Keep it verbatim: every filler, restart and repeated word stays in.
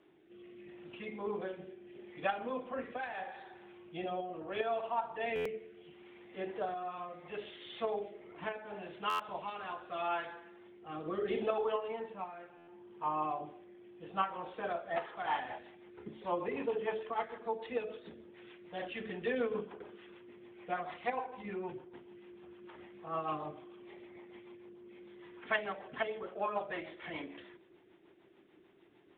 Keep moving. You got to move pretty fast. You know, on a real hot day, it uh, just so happens it's not so hot outside. Uh, we're, even though we're on the inside, um, it's not going to set up as fast. So these are just practical tips that you can do that will help you uh, paint, paint with oil-based paint.